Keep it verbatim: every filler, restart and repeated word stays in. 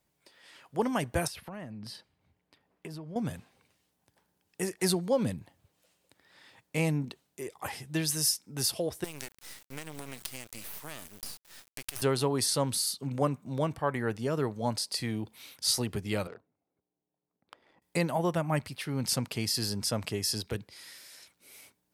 One of my best friends is a woman. Is, is a woman. And it, there's this this whole thing that men and women can't be friends because there's always some one one party or the other wants to sleep with the other. And although that might be true in some cases, in some cases, but